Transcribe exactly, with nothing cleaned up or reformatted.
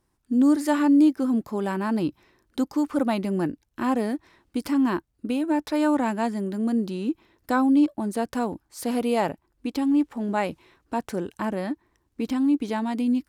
नूरजाहाननि गोहोमखौ लानानै दुखु फोरमायदोंमोन आरो बिथाङा बे बाथ्रायाव रागा जोंदोंमोन दि गावनि अनजाथाव शहरयार, बिथांनि फंबाय बाथुल आरो बिथांनि बिजामादैनि